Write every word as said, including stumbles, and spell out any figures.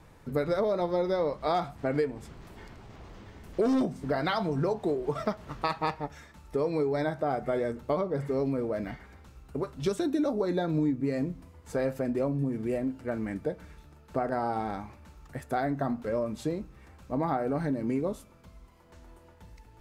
¿Perdemos o no perdemos? Ah, perdimos. Uf, ganamos, loco. Estuvo muy buena esta batalla. Ojo que estuvo muy buena. Yo sentí los Weyland muy bien. Se defendieron muy bien realmente. Para estar en campeón, ¿sí? Vamos a ver los enemigos.